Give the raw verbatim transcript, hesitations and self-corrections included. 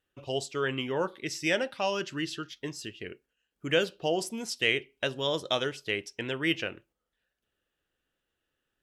pollster in New York is Siena College Research Institute, who does polls in the state as well as other states in the region.